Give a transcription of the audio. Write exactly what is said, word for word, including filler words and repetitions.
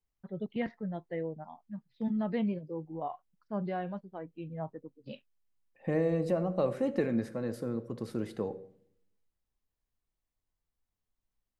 届きやすくなったような、なんかそんな便利な道具はたくさん出会います、最近になって特に。へえ、じゃあなんか増えてるんですかね、そういうことする人。